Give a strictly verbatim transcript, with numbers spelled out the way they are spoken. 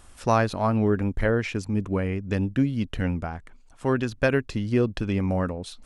flies onward and perishes midway, then do ye turn back. For it is better to yield to the immortals,